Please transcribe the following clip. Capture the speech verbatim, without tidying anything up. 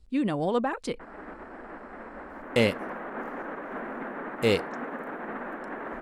You know all about it. It. It.